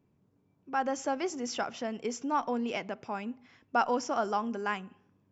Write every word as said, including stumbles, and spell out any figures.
but the service disruption is not only at the point but also along the line